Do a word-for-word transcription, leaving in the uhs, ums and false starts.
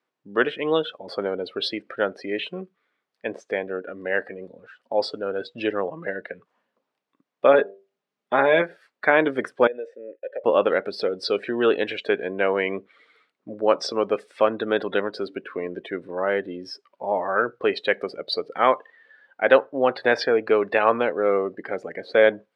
British English, also known as Received Pronunciation, and Standard American English, also known as General American. But I've kind of explained this in a couple other episodes, so if you're really interested in knowing what some of the fundamental differences between the two varieties are, please check those episodes out. I don't want to necessarily go down that road because, like I said,